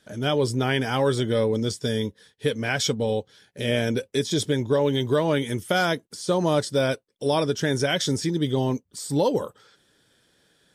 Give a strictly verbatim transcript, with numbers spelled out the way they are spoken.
And that was nine hours ago when this thing hit Mashable, and it's just been growing and growing. In fact, so much that a lot of the transactions seem to be going slower.